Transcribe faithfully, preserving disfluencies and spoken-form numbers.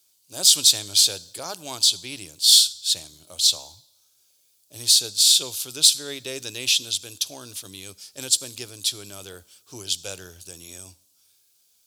That's when Samuel said, God wants obedience, Samuel, or Saul. And he said, so for this very day, the nation has been torn from you, and it's been given to another who is better than you.